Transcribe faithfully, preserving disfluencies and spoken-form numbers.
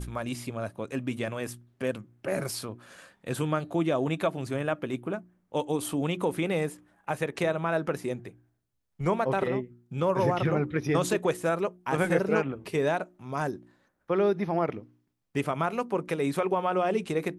malísimas las cosas. El villano es perverso. Es un man cuya única función en la película, o, o su único fin es hacer quedar mal al presidente. No matarlo, Ok. no Hacer quedar robarlo, al no presidente, secuestrarlo, no hacerlo secuestrarlo. quedar mal. Solo difamarlo. Difamarlo porque le hizo algo malo a él y quiere que